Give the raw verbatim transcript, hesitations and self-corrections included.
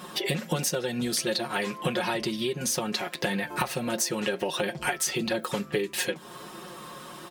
in unseren Newsletter ein und erhalte jeden Sonntag deine Affirmation der Woche als Hintergrundbild für